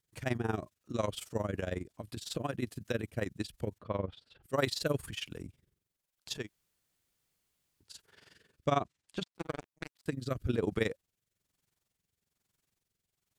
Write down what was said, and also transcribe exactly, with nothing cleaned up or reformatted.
came out last Friday, I've decided to dedicate this podcast very selfishly to. But just to mix things up a little bit,